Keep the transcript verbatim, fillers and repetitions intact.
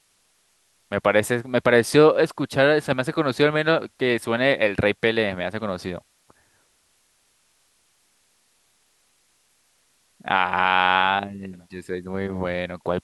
Me parece, me pareció escuchar, se me hace conocido al menos que suene el Rey Pelé, me hace conocido. Ah, yo soy muy bueno. ¿Cuál